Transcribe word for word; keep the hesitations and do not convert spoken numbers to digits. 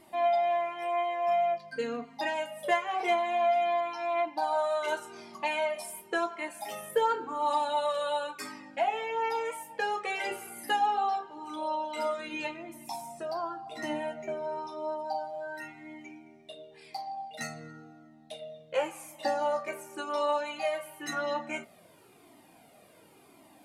te ofreceremos esto que somos, esto que soy, eso te doy. Esto que soy es lo que